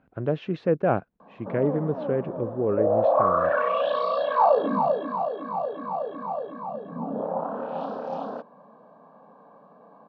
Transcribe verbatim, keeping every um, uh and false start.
And as she said that, she gave him a thread of wool in his hand.